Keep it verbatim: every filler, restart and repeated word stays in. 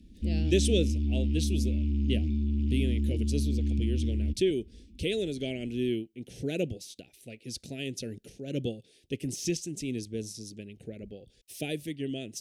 Yeah. This was, uh, this was, uh, yeah, beginning of COVID. So this was a couple years ago now too. Kalen has gone on to do incredible stuff. Like his clients are incredible. The consistency in his business has been incredible. Five figure months,